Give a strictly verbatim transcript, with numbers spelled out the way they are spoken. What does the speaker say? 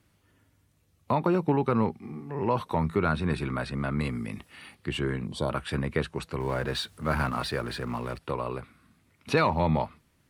Onko joku lukenut Lohkon kylän sinisilmäisimmän Mimmin? Kysyin saadakseni keskustelua edes vähän asiallisemmalle tolalle. Se on homo,